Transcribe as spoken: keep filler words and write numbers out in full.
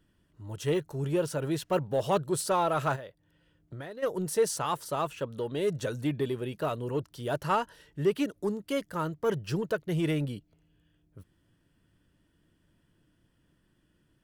मुझे courier service पर बहुत गुस्सा आ रहा है। मैंने उनसे साफ साफ शब्दों में जल्दी डिलीवरी का अनुरोध किया था, लेकिन उनके कान पर जूं तक नहीं रेंगी।